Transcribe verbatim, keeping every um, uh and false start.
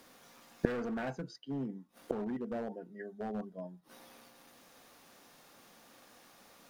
There was a massive scheme for redevelopment near Wollongong.